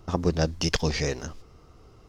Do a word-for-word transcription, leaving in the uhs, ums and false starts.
Carbonate d'hydrogène.